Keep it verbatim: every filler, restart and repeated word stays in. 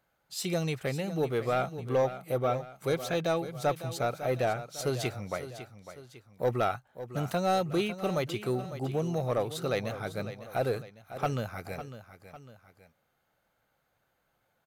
सिगांनिफ्रायनो बबेबा ब्लग एबा वेबसाइटआव जाफुंसार आयदा सोरजिखांबाय, अब्ला नोंथाङा बै फोरमायथिखौ गुबुन महराव सोलायनो हागोन आरो फान्नो हागोन।